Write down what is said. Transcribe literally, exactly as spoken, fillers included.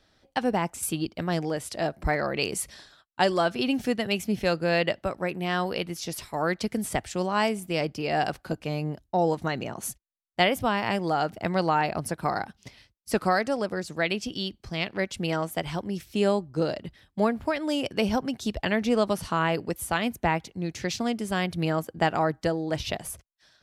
have a back seat in my list of priorities. I love eating food that makes me feel good, but right now it is just hard to conceptualize the idea of cooking all of my meals. That is why I love and rely on Sakara. Sakara delivers ready-to-eat, plant-rich meals that help me feel good. More importantly, they help me keep energy levels high with science-backed, nutritionally designed meals that are delicious.